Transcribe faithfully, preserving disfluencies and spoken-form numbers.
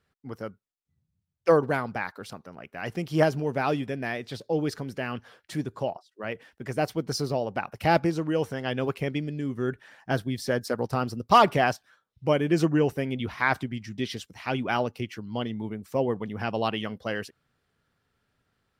with a third round back or something like that. I think he has more value than that. It just always comes down to the cost, right? Because that's what this is all about. The cap is a real thing. I know it can be maneuvered, as we've said several times on the podcast, but it is a real thing, and you have to be judicious with how you allocate your money moving forward when you have a lot of young players.